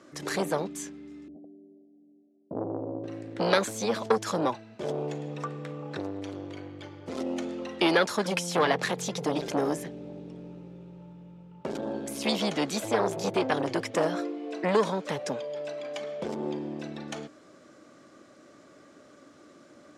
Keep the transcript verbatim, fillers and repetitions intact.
te présente Mincir autrement. Une introduction à la pratique de l'hypnose, suivie de dix séances guidées par le docteur Laurent Taton.